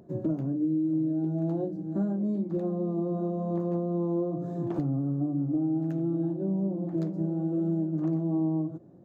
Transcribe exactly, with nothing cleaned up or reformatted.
ولی از همینجا هم معلوم تنها